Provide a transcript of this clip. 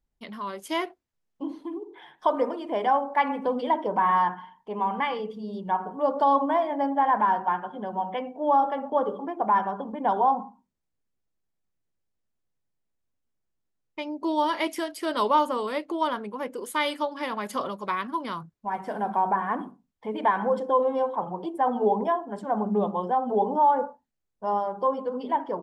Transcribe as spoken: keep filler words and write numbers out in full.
Hẹn hò chết. Không đến mức như thế đâu. Canh thì tôi nghĩ là kiểu bà, cái món này thì nó cũng đưa cơm đấy, nên ra là bà bà có thể nấu món canh cua. Canh cua thì không biết là bà có từng biết nấu không. Canh cua ấy, ê, chưa chưa nấu bao giờ ấy. Cua là mình có phải tự xay không hay là ngoài chợ nó có bán không nhở? Ngoài chợ nó có bán. Thế thì bà mua cho tôi khoảng một ít rau muống nhá, nói chung là một nửa bầu rau muống thôi. Ờ, tôi tôi nghĩ là kiểu